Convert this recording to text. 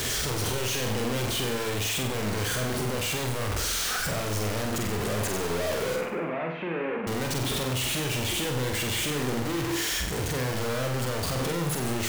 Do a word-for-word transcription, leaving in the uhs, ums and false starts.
אני זוכר שבאמת שהשקיעו ב-אחד נקודה שבע אז הרמתי גדלתי וואו ואז שבאמת את אותו משקיע שהשקיע בהם שהשקיע גלבי והיה בזה ארוחת ערב כזה